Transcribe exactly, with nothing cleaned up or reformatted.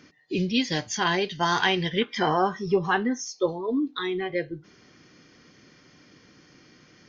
In dieser Zeit war ein Ritter, Johannes Storm, einer der Begründer